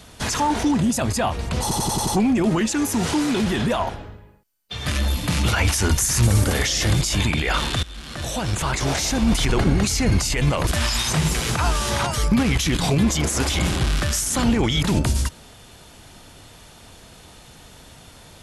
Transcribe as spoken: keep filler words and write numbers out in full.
超乎你想象，红牛维生素功能饮料，来自慈能的神奇力量，焕发出身体的无限潜能。内置同级磁体，三六一度。